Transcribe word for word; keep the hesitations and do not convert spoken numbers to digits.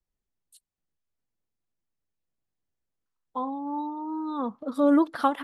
อ๋อคือลูกเขาท